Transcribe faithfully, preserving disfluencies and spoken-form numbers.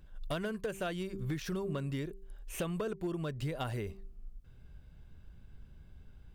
अनंतसाई विष्णू मंदिर संबलपूरमध्ये आहे.